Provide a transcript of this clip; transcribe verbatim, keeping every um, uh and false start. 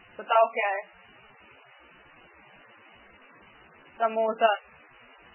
बताओ क्या है? समोसा।